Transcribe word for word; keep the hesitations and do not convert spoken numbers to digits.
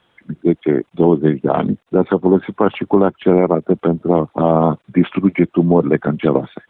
zece douăzeci de ani, dar s-a folosit particule accelerate pentru a distruge tumorile canceroase.